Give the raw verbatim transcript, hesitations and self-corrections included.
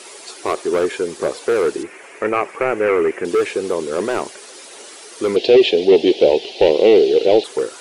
population, prosperity are not primarily conditioned on their amount. Limitation will be felt far earlier elsewhere.